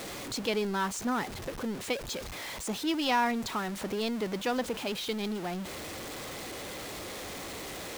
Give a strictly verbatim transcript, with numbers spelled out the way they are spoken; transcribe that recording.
to get in last night, but couldn't fetch it. So here we are in time for the end of the jollification anyway.